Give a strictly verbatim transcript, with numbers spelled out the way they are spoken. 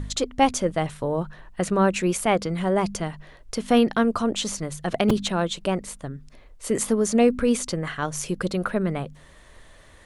It better, therefore, as Marjorie said in her letter, to feign unconsciousness of any charge against them, since there was no priest in the house who could incriminate